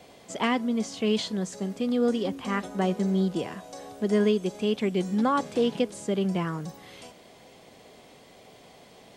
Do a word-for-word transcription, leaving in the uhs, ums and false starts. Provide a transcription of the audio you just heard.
His administration was continually attacked by the media, but the late dictator did not take it sitting down.